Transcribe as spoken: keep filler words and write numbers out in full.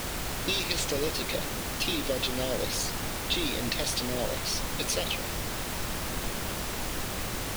E. histolytica, T. vaginalis, G. intestinalis, et cetera.